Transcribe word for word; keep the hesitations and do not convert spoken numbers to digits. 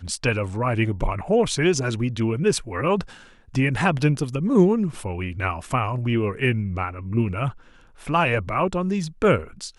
Instead of riding upon horses, as we do in this world, the inhabitants of the moon, for we now found we were in Madame Luna, fly about on these birds,